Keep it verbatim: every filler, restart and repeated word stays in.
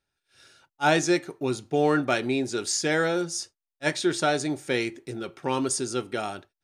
Isaac was born by means of Sarah's exercising faith in the promises of God.